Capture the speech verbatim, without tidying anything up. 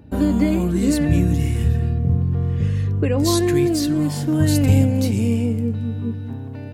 All is muted. We don't want to streets are almost empty.